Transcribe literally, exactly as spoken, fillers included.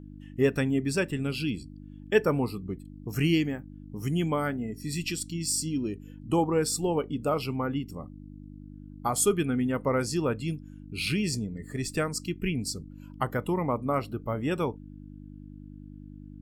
И это не обязательно жизнь. Это может быть время, внимание, физические силы, доброе слово и даже молитва. Особенно меня поразил один жизненный христианский принцип, о котором однажды поведал